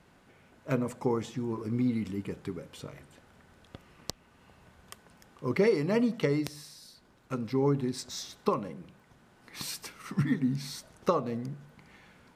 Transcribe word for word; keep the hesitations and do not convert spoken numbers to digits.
And of course, you will immediately get the website. Okay, in any case, Android is stunning. It's really stunning